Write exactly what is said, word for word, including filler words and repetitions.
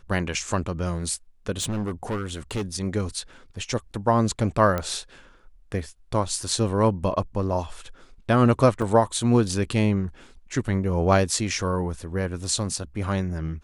brandished frontal bones, the dismembered quarters of kids and goats. They struck the bronze cantharos. They tossed the silver oba up aloft. Down a cleft of rocks and woods they came, trooping to a wide seashore with the red of the sunset behind them.